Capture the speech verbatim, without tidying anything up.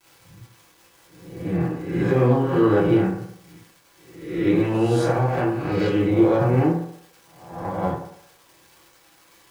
Ya, itu memang perhatian. Ingin mengusahakan agar jadi orang yang